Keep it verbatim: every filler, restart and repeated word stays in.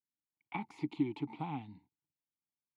Execute a plan.